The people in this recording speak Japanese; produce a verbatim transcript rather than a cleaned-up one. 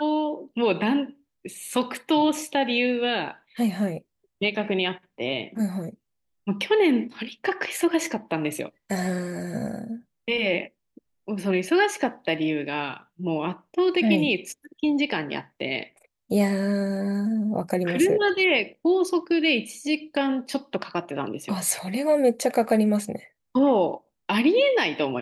もう断即答した理由ははいはい。明確にあって、はいはい。もう去年とにかく忙しかったんですよ。あー、で、その忙しかった理由がもう圧倒的はい。に通勤時間にあって、いやー、わかります。車で高速でいちじかんちょっとかかってたんですあ、よ。それはめっちゃかかりますね。そう、ありえないと思